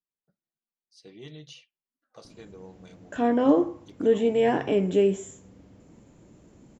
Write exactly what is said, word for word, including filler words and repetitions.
Carnot, Lugenia, and Jace.